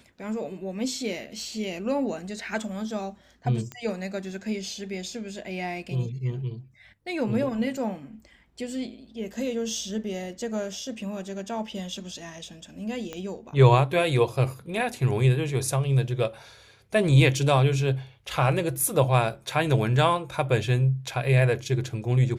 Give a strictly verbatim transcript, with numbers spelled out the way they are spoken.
比方说我们写写论文就查重的时候，它不是嗯有那个就是可以识别是不是 A I 给你写的？嗯嗯嗯那有没有嗯。那种就是也可以就识别这个视频或者这个照片是不是 A I 生成的？应该也有吧？有啊，对啊，有很应该挺容易的，就是有相应的这个。但你也知道，就是查那个字的话，查你的文章，它本身查 A I 的这个成功率就